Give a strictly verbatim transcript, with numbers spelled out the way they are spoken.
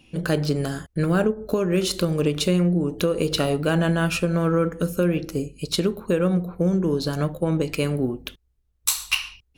Kagina niwe arikukorera ekitongore ky'enguuto ekya Uganda National Road Authority ekirikuhwera omu kuhunduuza n'okwombeka enguuto.